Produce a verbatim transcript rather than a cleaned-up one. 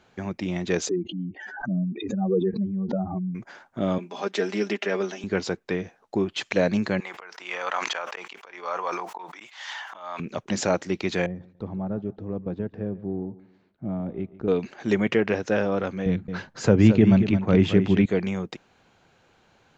होती हैं जैसे कि अम, इतना बजट नहीं होता, हम अ, बहुत जल्दी-जल्दी ट्रैवल नहीं कर सकते, कुछ प्लानिंग करनी पड़ती है और हम चाहते हैं कि परिवार वालों को भी अम, अपने साथ लेके जाएँ। तो हमारा जो थोड़ा बजट है वो अ, एक लिमिटेड रहता है और हमें सभी के मन की ख्वाहिशें पूरी करनी होती